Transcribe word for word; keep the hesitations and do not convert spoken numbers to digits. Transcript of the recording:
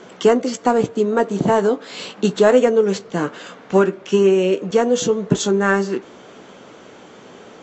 que antes estaba estigmatizado y que ahora ya no lo está, porque ya no son personas